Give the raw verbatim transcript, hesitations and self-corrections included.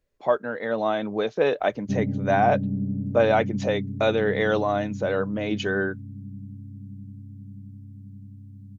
partner airline with it, I can take that, but I can take other airlines that are major